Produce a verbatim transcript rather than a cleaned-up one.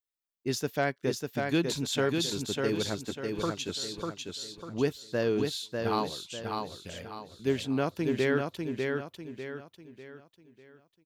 is the fact that is the, fact the goods that and services that they would have to they would purchase, purchase purchase with those, with those dollars. dollars. dollars. There's nothing There's there. Nothing there. Nothing there. Nothing there.